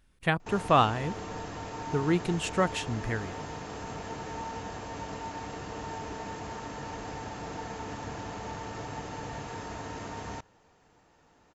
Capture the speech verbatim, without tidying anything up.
Chapter five, The Reconstruction Period.